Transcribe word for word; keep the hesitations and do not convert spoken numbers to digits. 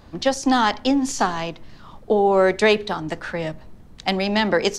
just not inside or draped on the crib. And remember, it's